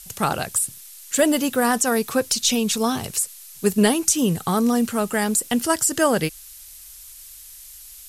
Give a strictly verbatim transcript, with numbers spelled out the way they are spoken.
products. Trinity grads are equipped to change lives with nineteen online programs and flexibility.